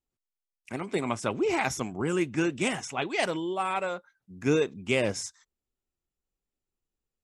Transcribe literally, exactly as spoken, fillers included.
And I'm thinking to myself, we had some really good guests. Like we had a lot of good guests